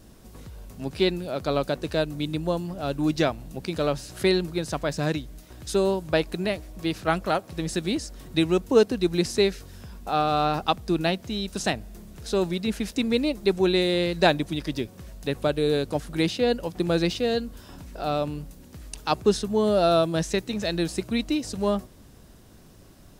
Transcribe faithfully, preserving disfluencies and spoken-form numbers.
Mungkin uh, kalau katakan minimum uh, dua jam, mungkin kalau fail mungkin sampai sehari. So by connect with Run Club, kita punya service, developer tu dia boleh save uh, up to ninety percent. So within fifteen minutes dia boleh done dia punya kerja. Daripada configuration, optimization, um, apa semua um, settings and the security semua